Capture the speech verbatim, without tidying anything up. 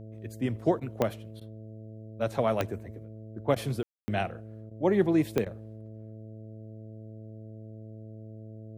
It's the important questions. That's how I like to think of it. The questions that matter. What are your beliefs there?